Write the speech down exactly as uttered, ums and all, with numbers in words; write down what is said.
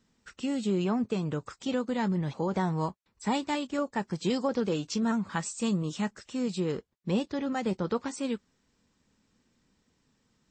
きゅうじゅうよんてんろくキログラム の砲弾を最大仰角じゅうごどで いちまんはっせんにひゃくきゅうじゅうメートルまで届かせる。